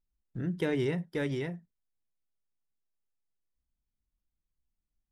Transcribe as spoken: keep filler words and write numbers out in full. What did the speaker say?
Ừ, chơi gì á, chơi gì á?